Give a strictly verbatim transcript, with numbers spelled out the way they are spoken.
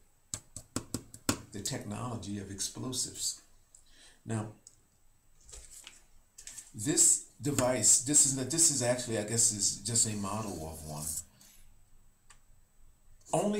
the technology of explosives. Now, this device, this is this is actually, I guess, is just a model of one. Only